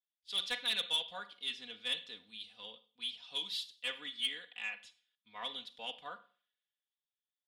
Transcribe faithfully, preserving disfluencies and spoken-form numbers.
So Tech Night at Ballpark is an event that we ho- we host every year at Marlins Ballpark.